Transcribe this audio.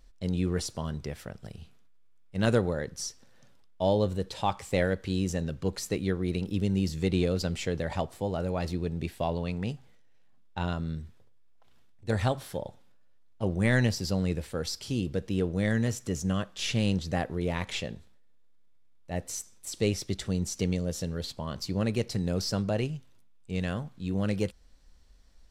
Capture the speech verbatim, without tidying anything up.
and you respond differently. In other words, all of the talk therapies and the books that you're reading, even these videos, I'm sure they're helpful. Otherwise, you wouldn't be following me. Um, they're helpful. Awareness is only the first key, but the awareness does not change that reaction. That's space between stimulus and response. You want to get to know somebody, you know, you want to get